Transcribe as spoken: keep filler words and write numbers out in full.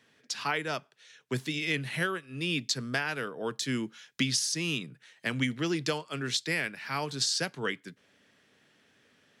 tied up with the inherent need to matter or to be seen, and we really don't understand how to separate the